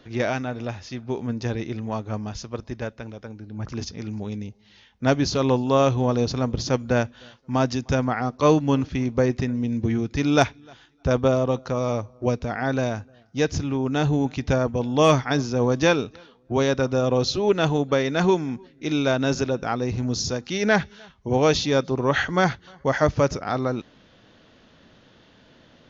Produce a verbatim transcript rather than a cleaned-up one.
kegiatan adalah sibuk mencari ilmu agama, seperti datang-datang di majelis ilmu ini. Nabi shallallahu alaihi wasallam bersabda, "Majtama'a qaumun fi baitin min buyutillah, tabaraka wa ta'ala, yatlunahu kitaballah azza wa jal, wa yatadarasunahu bainahum, illa nazalat alaihimus sakinah, wa ghasyiatur rahmah, wa hafat alal